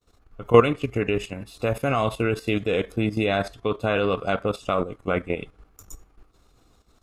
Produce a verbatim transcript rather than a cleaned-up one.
According to tradition, Stephen also received the ecclesiastical title of Apostolic Legate.